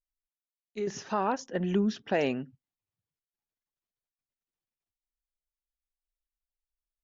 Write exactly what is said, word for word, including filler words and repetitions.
Is fast and loose playing